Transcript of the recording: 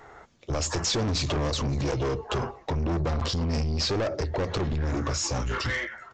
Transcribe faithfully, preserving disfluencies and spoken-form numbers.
La stazione si trova su un viadotto, con due banchine isola e quattro binari passanti.